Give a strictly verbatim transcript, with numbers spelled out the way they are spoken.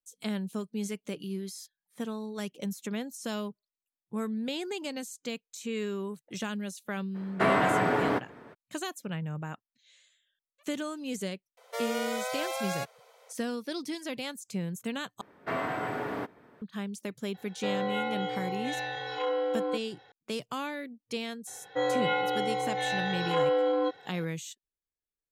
and folk music that use fiddle-like instruments. So we're mainly going to stick to genres from the U S and Canada, because that's what I know about. Fiddle music is dance music. So fiddle tunes are dance tunes. They're not... Sometimes they're played for jamming and parties, but they they are dance tunes, with the exception of maybe like Irish